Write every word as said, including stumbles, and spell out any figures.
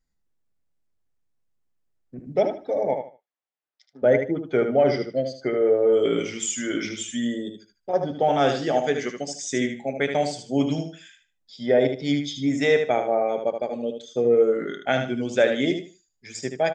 D'accord. Bah écoute, euh, moi je pense que euh, je suis, je suis pas de ton avis. En fait, je pense que c'est une compétence vaudou qui a été utilisée par, euh, par par notre, euh, un de nos alliés. Je sais pas